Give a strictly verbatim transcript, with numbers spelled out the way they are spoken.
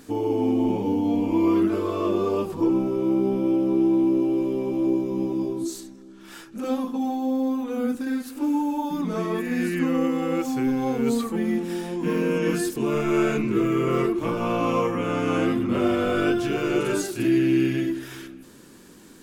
Lord of hosts, the whole earth is full of His glory, His splendor, power, and majesty.